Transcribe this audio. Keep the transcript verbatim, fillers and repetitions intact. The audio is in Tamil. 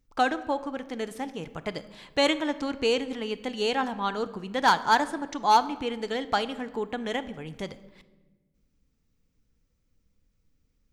கடும் போக்குவரத்து நெரிசல் ஏற்பட்டது. பெருங்களத்தூர் பேருந்து நிலையத்தில் ஏராளமானோர் குவிந்ததால் அரசு மற்றும் ஆம்னி பேருந்துகளில் பயணிகள் கூட்டம் நிரம்பி வழிந்தது.